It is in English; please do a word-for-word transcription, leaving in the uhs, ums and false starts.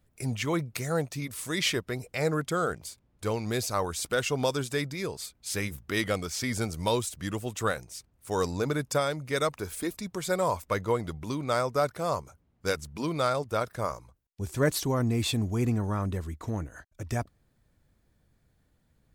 Enjoy guaranteed free shipping and returns. Don't miss our special Mother's Day deals. Save big on the season's most beautiful trends. For a limited time, get up to fifty percent off by going to Blue Nile dot com. That's Blue Nile dot com. With threats to our nation waiting around every corner, adapt.